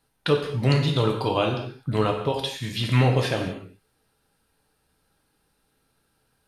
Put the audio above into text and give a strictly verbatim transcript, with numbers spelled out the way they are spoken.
Top bondit dans le corral, dont la porte fut vivement refermée.